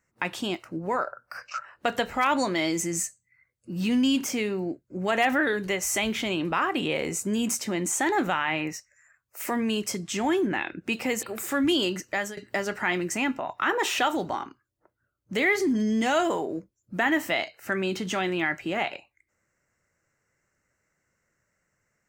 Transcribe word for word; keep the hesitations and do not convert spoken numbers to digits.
I can't work. But the problem is, is you need to, whatever this sanctioning body is, needs to incentivize for me to join them. Because for me, as a, as a prime example, I'm a shovel bum. There's no benefit for me to join the R P A.